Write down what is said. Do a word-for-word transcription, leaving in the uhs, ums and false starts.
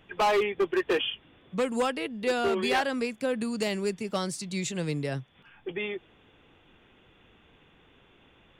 by the British. But what did uh, so, B R Yeah. Ambedkar do then with the Constitution of India? The